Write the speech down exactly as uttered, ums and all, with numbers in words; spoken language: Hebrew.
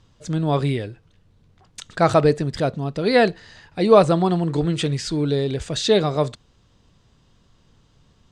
עצמנו אריאל. ככה בעצם התחילה תנועת אריאל. היו אז המון המון גורמים שניסו לפשר, הרב